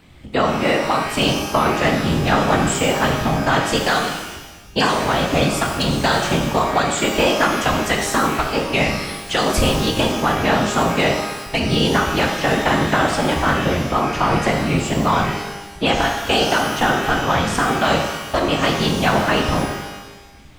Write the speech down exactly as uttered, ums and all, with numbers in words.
用藥或者改進現有運輸系統嘅資金，由為期十年嘅全國運輸基金總值三百億元，早前已經醞釀數月，並已納入最近嘅新一版聯邦財政預算案。呢一筆基金將分為三類，分別係現有系統、